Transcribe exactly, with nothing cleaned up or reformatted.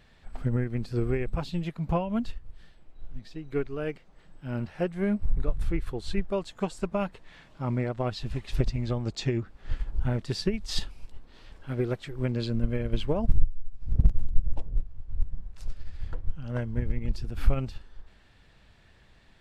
If we move into the rear passenger compartment, you can see good leg and headroom. We've got three full seat belts across the back, and we have ISOFIX fittings on the two outer seats. Have electric windows in the rear as well. And then moving into the front,